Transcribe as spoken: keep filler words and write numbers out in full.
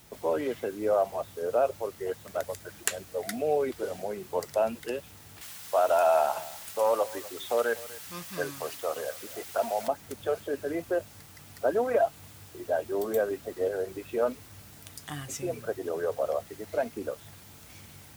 Hoy ese día vamos a celebrar porque es un acontecimiento muy, pero muy importante para todos los difusores uh-huh. del folclore. Así que estamos más que chochos y felices. La lluvia, y la lluvia dice que es bendición, ah, y sí. siempre que llovió paró, así que tranquilos.